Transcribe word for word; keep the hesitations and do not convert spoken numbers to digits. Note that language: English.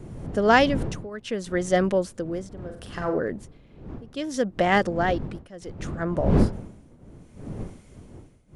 The light of torches resembles the wisdom of cowards. It gives a bad light because it trembles.